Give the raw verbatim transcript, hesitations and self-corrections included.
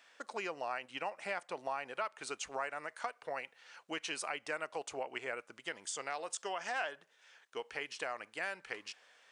perfectly aligned. You don't have to line it up because it's right on the cut point, which is identical to what we had at the beginning. So now let's go ahead, go page down again, page